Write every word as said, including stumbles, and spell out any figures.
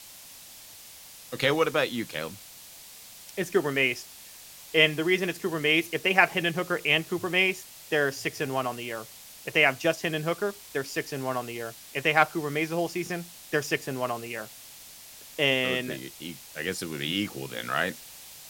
Okay, what about you, Caleb? It's Cooper Mace. And the reason it's Cooper Mace, if they have Hendon Hooker and Cooper Mace, they're six and one on the year. If they have just Hendon Hooker, they're six and one on the year. If they have Cooper Mace the whole season, they're six and one on the year. And be, I guess it would be equal then, right?